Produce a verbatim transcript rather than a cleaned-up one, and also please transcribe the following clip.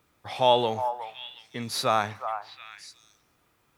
hollow inside.